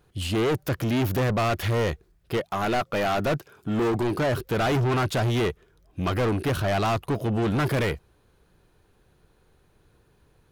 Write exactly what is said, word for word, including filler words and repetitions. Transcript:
یہ تکلیف دہ بات ہے کہ اعلی قیادت لوگوں کا اختراعی ہونا چاہیے مگر ان کے خیالات کو قبول نہ کرے۔